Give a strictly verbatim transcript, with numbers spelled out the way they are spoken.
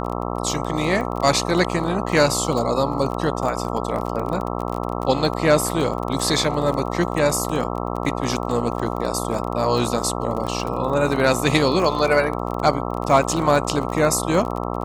Çünkü niye? Başkalarıyla kendilerini kıyaslıyorlar. Adam bakıyor tatil fotoğraflarına. Onunla kıyaslıyor. Lüks yaşamına bakıyor, kıyaslıyor. Fit vücuduna bakıyor, kıyaslıyor. Hatta o yüzden spora başlıyor. Onlara da biraz da iyi olur. Onlara böyle abi tatil matili kıyaslıyor.